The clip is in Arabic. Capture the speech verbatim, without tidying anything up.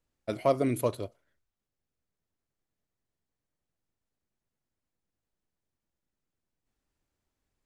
الحوار ده من فترة.